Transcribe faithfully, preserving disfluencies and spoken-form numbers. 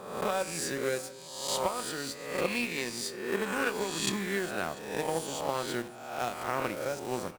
Uh, cigarettes. Sponsors, comedians. They've been doing it for over two years now. They've also sponsored uh, comedy festivals like